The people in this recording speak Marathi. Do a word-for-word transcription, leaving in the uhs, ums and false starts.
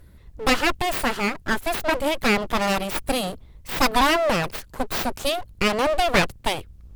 दहा ते सहा ऑफिसमध्ये काम करणारी स्त्री सगळ्यांनाच खूप सुखी आनंदी वाटते.